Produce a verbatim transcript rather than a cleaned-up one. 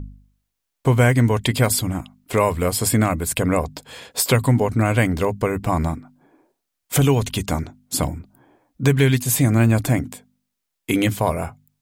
På vägen bort till kassorna för att avlösa sin arbetskamrat strök hon bort några regndroppar ur pannan. Förlåt, Kittan, sa hon. Det blev lite senare än jag tänkt. Ingen fara.